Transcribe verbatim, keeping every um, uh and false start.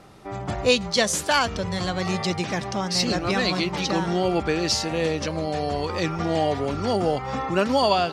È già stato nella valigia di cartone. Sì, non è che già... dico nuovo per essere, diciamo, è nuovo, nuovo, una nuova